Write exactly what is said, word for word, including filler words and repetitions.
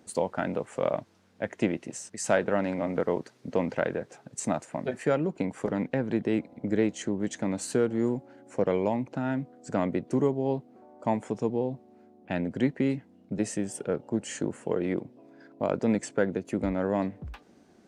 all kind of uh, activities beside running on the road. Don't try that, it's not fun. If you are looking for an everyday great shoe which gonna serve you for a long time, it's gonna be durable, comfortable and grippy, this is a good shoe for you. Well, don't expect that you're gonna run